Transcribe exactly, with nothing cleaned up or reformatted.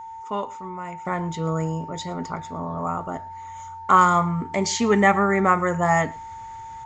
quote from my friend Julie, which I haven't talked to in a little while, but um, and she would never remember that